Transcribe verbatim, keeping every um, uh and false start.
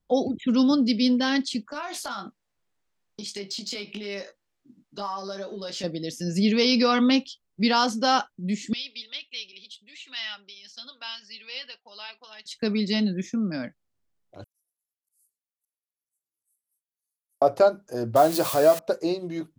O uçurumun dibinden çıkarsan işte çiçekli dağlara ulaşabilirsin. Zirveyi görmek biraz da düşmeyi bilmekle ilgili. Hiç düşmeyen bir insanın ben zirveye de kolay kolay çıkabileceğini düşünmüyorum. Zaten e, bence hayatta en büyük